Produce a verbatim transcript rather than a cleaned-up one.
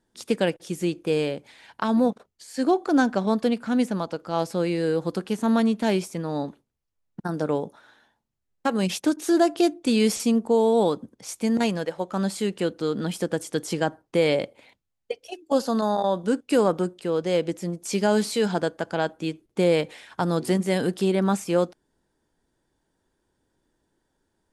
来てから気づいて、あ、もうすごくなんか本当に神様とかそういう仏様に対しての、なんだろう、多分一つだけっていう信仰をしてないので、他の宗教との人たちと違って、で、結構その仏教は仏教で別に違う宗派だったからって言って、あの全然受け入れますよ